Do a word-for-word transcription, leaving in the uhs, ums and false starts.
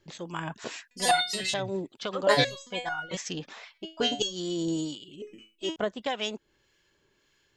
insomma, grande, c'è un, c'è un grande Ok. ospedale, sì. E quindi e praticamente